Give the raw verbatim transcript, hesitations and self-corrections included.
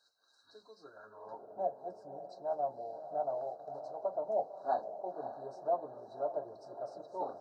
ということで、あの、ね、エスにひゃくじゅうなな もななをお持ちの方も、はい、多くの ピーエスダブリューの字あたりを追加すると、